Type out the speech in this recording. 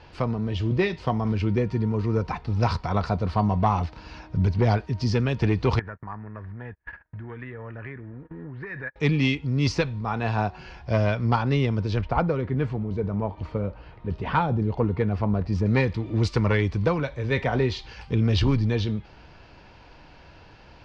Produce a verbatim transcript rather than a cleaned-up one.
فما مجهودات فما مجهودات اللي موجوده تحت الضغط، على خاطر فما بعض بالطبيعه الالتزامات اللي اتخذت مع منظمات دوليه ولا غيره، وزاد اللي نسب معناها معنيه ما تنجمش تعدى، ولكن نفهموا زاد مواقف الاتحاد اللي يقول لك انا فما التزامات واستمراريه الدوله. هذاك علاش المجهود ينجم